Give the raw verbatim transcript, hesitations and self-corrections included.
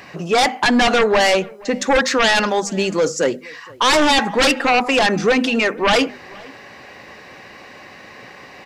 Yet another way to torture animals needlessly. I have great coffee. I'm drinking it right